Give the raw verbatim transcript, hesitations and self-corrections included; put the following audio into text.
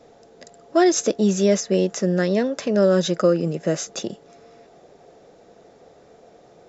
what is the easiest way to Nanyang Technological University